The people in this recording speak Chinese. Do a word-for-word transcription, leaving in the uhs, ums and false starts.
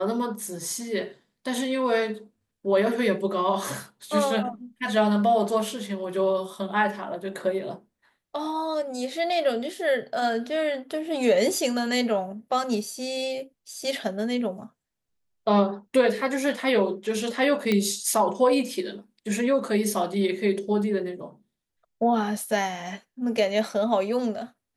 那么仔细，但是因为我要求也不高，就是嗯，他只要能帮我做事情，我就很爱他了就可以了。哦，你是那种就是呃就是就是圆形的那种，帮你吸吸尘的那种吗？呃，对，他就是他有，就是他又可以扫拖一体的，就是又可以扫地也可以拖地的那种。哇塞，那感觉很好用的。